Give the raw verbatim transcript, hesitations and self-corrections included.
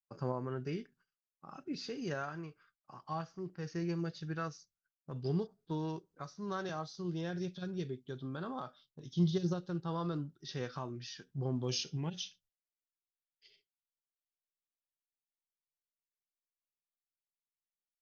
tamamını değil. Abi şey ya hani A- Arsenal P S G maçı biraz donuktu. Aslında hani Arsenal yener diye falan diye bekliyordum ben ama yani ikinci yarı zaten tamamen şeye kalmış bomboş maç.